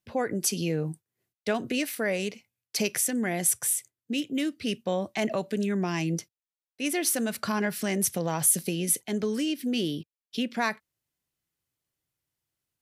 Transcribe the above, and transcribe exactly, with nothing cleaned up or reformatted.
important to you. Don't be afraid. Take some risks. Meet new people and open your mind. These are some of Connor Flynn's philosophies, and believe me, he practices